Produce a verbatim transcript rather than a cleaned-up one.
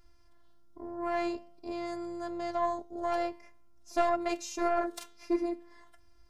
right in the middle, like, so make sure